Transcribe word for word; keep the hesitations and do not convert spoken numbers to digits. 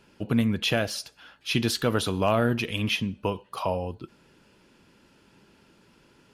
Opening the chest, she discovers a large ancient book called